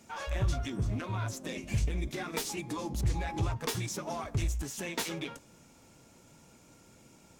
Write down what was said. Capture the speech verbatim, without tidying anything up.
I am you, namaste. In the galaxy, globes connect like a piece of art. It's the same in the